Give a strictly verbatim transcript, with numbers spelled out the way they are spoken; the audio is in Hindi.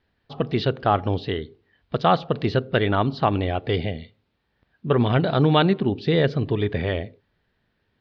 प्रतिशत कारणों से पचास प्रतिशत परिणाम सामने आते हैं। ब्रह्मांड अनुमानित रूप से असंतुलित है।